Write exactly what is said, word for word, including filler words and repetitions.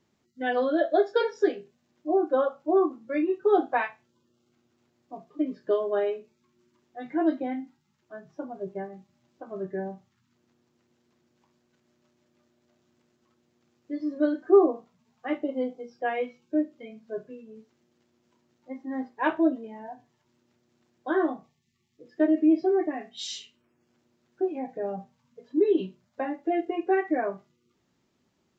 Now let's go to sleep. We'll go. We'll bring your clothes back. Oh, please go away and come again on some other guy, some other girl. This is really cool. I bet it disguised good things for bees. It's a nice apple you have. Wow, it's gotta be summertime. Shh. Good here, girl. It's me, Bad Bad Big Bad Girl.